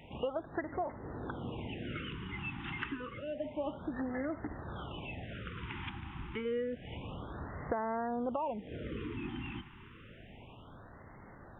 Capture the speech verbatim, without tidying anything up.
It looks pretty cool. Really close to the roof is on the bottom.